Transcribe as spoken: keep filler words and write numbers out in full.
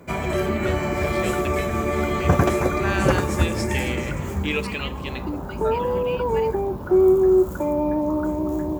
clases que, y los que no tienen computadora.